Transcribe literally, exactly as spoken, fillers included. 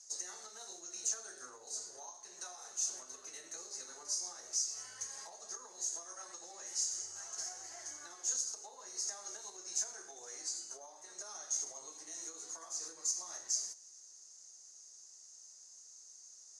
Down the middle with each other girls, walk and dodge. The one looking in goes, the other one slides. All the girls run around the boys. Now just the boys down the middle with each other boys, walk and dodge. The one looking in goes across, the other one slides.